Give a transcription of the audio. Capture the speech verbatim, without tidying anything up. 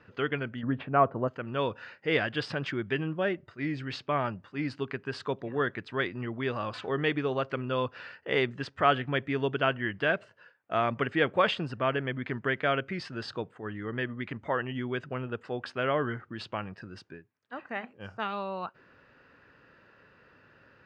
They're going to be reaching out to let them know, hey, I just sent you a bid invite. Please respond. Please look at this scope of work. It's right in your wheelhouse. Or maybe they'll let them know, hey, this project might be a little bit out of your depth. Um, but if you have questions about it, maybe we can break out a piece of the scope for you. Or maybe we can partner you with one of the folks that are re- responding to this bid. Okay. Yeah. So